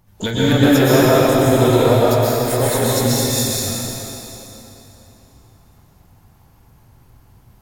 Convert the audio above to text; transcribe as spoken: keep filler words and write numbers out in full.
La lumière latérale de droite, force six.